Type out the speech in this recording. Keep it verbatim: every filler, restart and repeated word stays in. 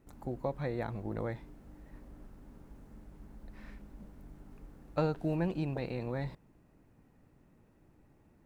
กูก็พยายามของกูนะเว้ยเออกูแม่งอินไปเองเว้ย